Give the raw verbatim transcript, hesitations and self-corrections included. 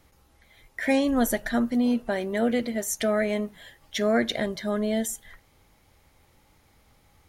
Crane was accompanied by noted historian George Antonius.